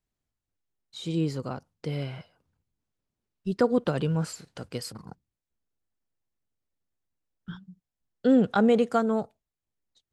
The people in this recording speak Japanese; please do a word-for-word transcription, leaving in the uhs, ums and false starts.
シリーズがあって、聞いたことありますたけさん？うん、アメリカの